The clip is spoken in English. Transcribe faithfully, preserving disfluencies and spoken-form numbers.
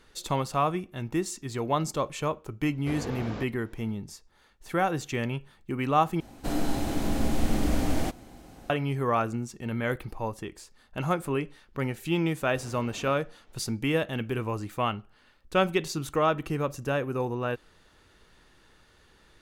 It's Thomas Harvey, and this is your one-stop shop for big news and even bigger opinions. Throughout this journey, you'll be laughing at new horizons in American politics, and hopefully bring a few new faces on the show for some beer and a bit of Aussie fun. Don't forget to subscribe to keep up to date with all the latest.